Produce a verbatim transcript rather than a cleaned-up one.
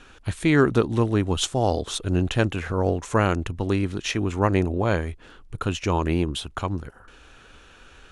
I feared that Lily was false and intended her old friend to believe that she was running away because John Eames had come there.